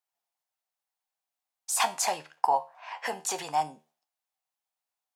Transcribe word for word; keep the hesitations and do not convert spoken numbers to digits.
상처 입고 흠집이 난